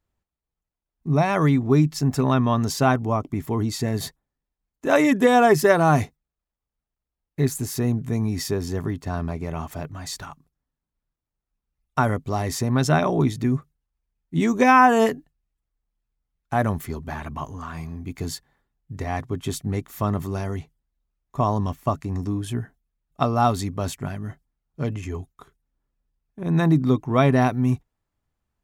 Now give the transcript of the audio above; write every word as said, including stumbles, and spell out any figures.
Larry waits until I'm on the sidewalk before he says, "Tell your dad I said hi." It's the same thing he says every time I get off at my stop. I reply same as I always do. "You got it." I don't feel bad about lying because Dad would just make fun of Larry, call him a fucking loser, a lousy bus driver, a joke. And then he'd look right at me